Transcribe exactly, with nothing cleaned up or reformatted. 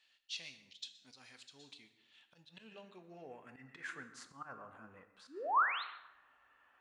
changed, as I have told you, and no longer wore an indifferent smile on her lips.